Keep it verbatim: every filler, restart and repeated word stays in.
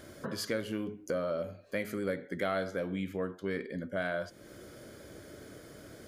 The schedule, uh, thankfully, like the guys that we've worked with in the past,